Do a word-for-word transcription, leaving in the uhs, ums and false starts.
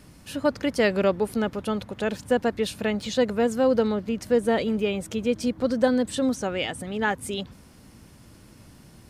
Przy odkryciach grobów na początku czerwca papież Franciszek wezwał do modlitwy za indyjskie dzieci poddane przymusowej asymilacji.